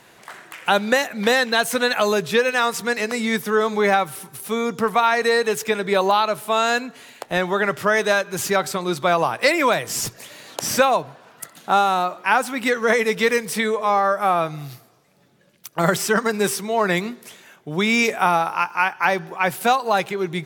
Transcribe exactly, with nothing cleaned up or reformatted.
Uh, men, men, that's an, a legit announcement in the youth room. We have food provided. It's going to be a lot of fun, and we're going to pray that the Seahawks don't lose by a lot. Anyways, so uh, as we get ready to get into our um, our sermon this morning, we uh, I, I I felt like it would be